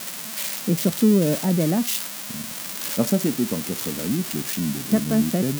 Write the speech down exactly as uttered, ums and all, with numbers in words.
Et surtout euh, Adèle. Alors ça, c'était en quatre-vingt-huit, le film de quatre-vingt-sept.